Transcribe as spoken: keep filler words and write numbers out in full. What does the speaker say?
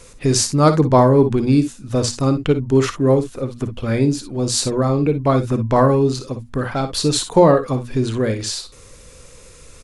His snug burrow beneath the stunted bush growth of the plains was surrounded by the burrows of perhaps a score of his race.